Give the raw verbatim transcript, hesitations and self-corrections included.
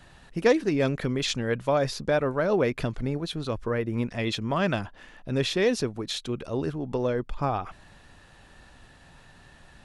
He gave the young commissioner advice about a railway company which was operating in Asia Minor, and the shares of which stood a little below par.